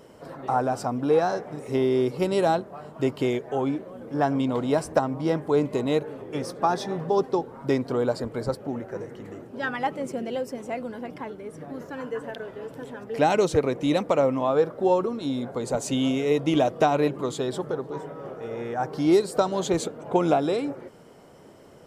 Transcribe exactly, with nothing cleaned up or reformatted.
a la Asamblea eh, General de que hoy las minorías también pueden tener espacio y voto dentro de las empresas públicas del Quindío. Llama la atención de la ausencia de algunos alcaldes justo en el desarrollo de esta asamblea. Claro, se retiran para no haber quórum y pues así eh, dilatar el proceso, pero pues eh, aquí estamos es, con la ley.